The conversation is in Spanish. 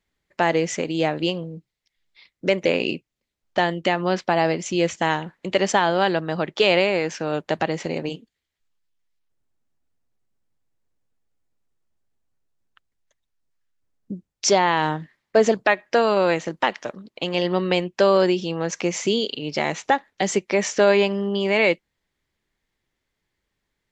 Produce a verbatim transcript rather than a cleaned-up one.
Parecería bien. Vente y tanteamos para ver si está interesado, a lo mejor quiere, eso te parecería bien. Ya, pues el pacto es el pacto. En el momento dijimos que sí y ya está. Así que estoy en mi derecho.